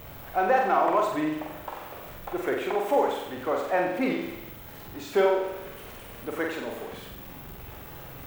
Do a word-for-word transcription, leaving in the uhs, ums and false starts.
And that now must be the frictional force, because N P is still the frictional force.